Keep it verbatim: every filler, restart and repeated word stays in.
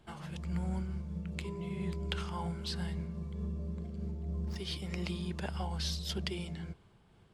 Doch wird nun genügend Raum sein, sich in Liebe auszudehnen.